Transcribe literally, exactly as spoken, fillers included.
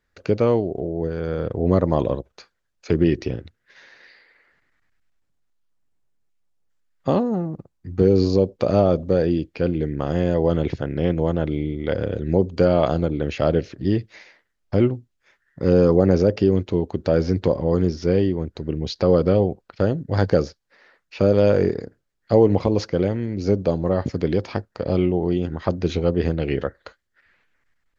كده و... و- ومرمى على الأرض في بيت يعني. اه بالظبط، قاعد بقى يتكلم معاه، وانا الفنان وانا ال- المبدع، انا اللي مش عارف ايه. حلو. آه وانا ذكي، وانتوا كنتوا عايزين توقعوني ازاي وانتوا بالمستوى ده و- فاهم، وهكذا. فلا، اول ما خلص كلام زد قام رايح فضل يضحك، قال له ايه، محدش غبي هنا غيرك.